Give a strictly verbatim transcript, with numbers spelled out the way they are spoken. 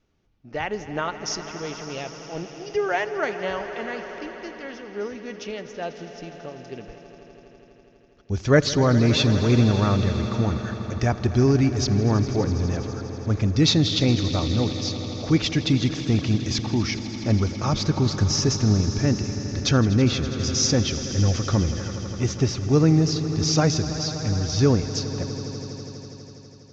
That is not the situation we have on either end right now, and I think that there's a really good chance that's what Steve Cohen's going to be. With threats to our nation waiting around every corner, adaptability is more important than ever. When conditions change without notice, quick strategic thinking is crucial, and with obstacles consistently impending, determination is essential in overcoming them. It's this willingness, decisiveness, and resilience that